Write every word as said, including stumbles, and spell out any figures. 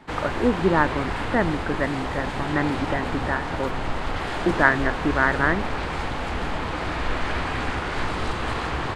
Az égvilágon semmi köze nincsen a nemi identitáshoz. Utálni a szivárványt,